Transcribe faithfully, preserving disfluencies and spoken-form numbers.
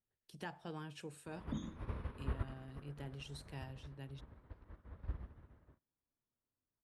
quitte à prendre un chauffeur et, euh, et d'aller jusqu'à d'aller